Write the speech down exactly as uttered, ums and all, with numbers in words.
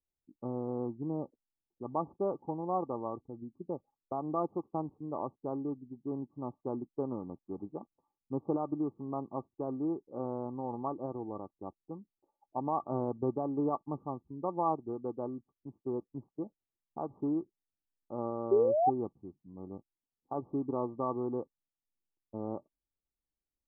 Ee, Yine ya başka konular da var tabii ki de. Ben daha çok sen şimdi askerliğe gideceğin için askerlikten örnek vereceğim. Mesela biliyorsun ben askerliği e, normal er olarak yaptım. Ama e, bedelli yapma şansım da vardı. Bedelli çıkmıştı, yetmişti. Her şeyi e, şey yapıyorsun böyle. Her şeyi biraz daha böyle e,